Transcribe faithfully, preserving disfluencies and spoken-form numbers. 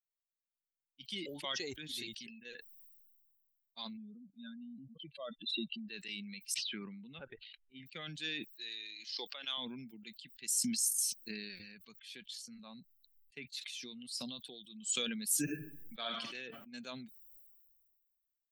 İki oldukça farklı etkileyici şekilde anlıyorum. Yani iki farklı şekilde değinmek istiyorum buna. Tabii. İlk önce e, Schopenhauer'un buradaki pesimist e, bakış açısından tek çıkış yolunun sanat olduğunu söylemesi belki de neden bu